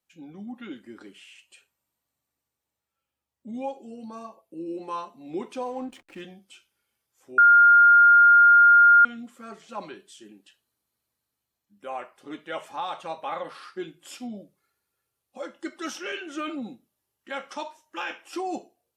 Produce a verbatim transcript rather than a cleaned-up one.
Nudelgericht. Uroma, Oma, Mutter und Kind vor versammelt sind. Da tritt der Vater barsch hinzu. Heut gibt es Linsen, der Topf bleibt zu.